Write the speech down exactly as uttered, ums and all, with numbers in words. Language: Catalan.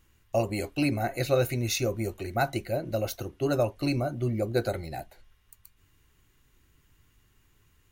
El bioclima és la definició bioclimàtica de l'estructura del clima d'un lloc determinat.